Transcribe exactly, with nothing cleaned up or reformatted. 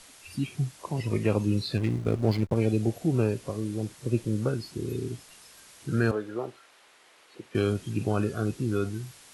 Si, quand je regarde une série, bah bon, je l'ai pas regardé beaucoup, mais par exemple, Breaking Bad, c'est le meilleur exemple. C'est que tu dis, bon, allez, un épisode,